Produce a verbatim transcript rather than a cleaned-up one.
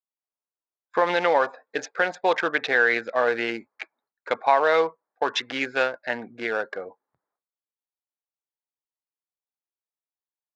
From the north, its principal tributaries are the Caparo, Portuguesa, and Guiraco.